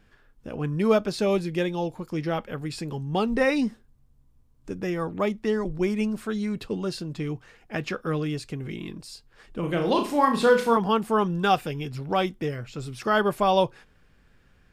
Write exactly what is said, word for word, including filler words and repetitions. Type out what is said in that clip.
that when new episodes of Getting Old Quickly drop every single Monday, that they are right there waiting for you to listen to at your earliest convenience. Don't gotta look for them, search for them, hunt for them, nothing. It's right there. So subscribe or follow.